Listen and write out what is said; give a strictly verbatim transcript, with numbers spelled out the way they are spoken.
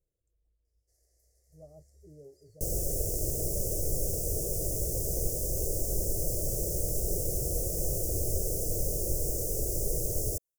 Glass eel is on.